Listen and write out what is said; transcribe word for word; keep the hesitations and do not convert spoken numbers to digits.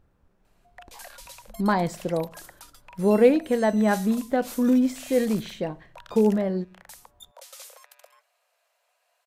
Maestro, vorrei che la mia vita fluisse liscia come il